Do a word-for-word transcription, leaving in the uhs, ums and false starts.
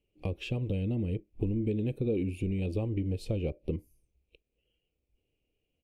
Akşam dayanamayıp bunun beni ne kadar üzdüğünü yazan bir mesaj attım.